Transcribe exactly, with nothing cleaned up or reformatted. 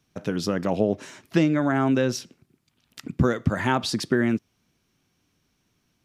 There's like a whole thing around this. Per- perhaps experience